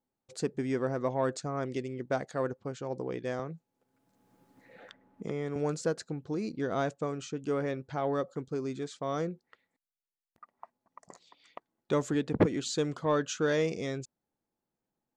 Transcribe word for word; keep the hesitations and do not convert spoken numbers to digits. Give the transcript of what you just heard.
tip if you ever have a hard time getting your back cover to push all the way down. And once that's complete, your iPhone should go ahead and power up completely just fine. Don't forget to put your SIM card tray and